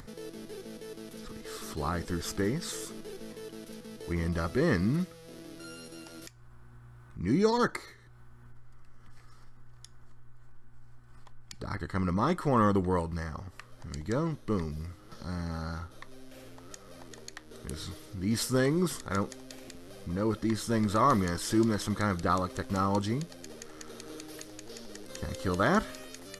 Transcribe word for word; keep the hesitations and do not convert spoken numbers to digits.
So we fly through space. We end up in New York. Doctor coming to my corner of the world now. There we go. Boom. Uh, there's these things. I don't know what these things are. I'm going to assume there's some kind of Dalek technology. Can I kill that?